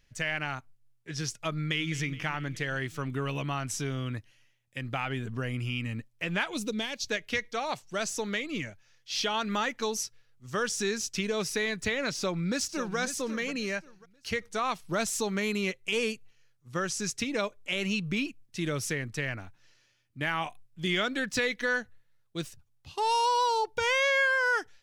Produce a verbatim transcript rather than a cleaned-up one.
Tana, it's just amazing commentary from Gorilla Monsoon and Bobby the Brain Heenan. And that was the match that kicked off WrestleMania. Shawn Michaels versus Tito Santana. So Mister So WrestleMania Mister Mister kicked off WrestleMania eight versus Tito, and he beat Tito Santana. Now, The Undertaker with Paul Bear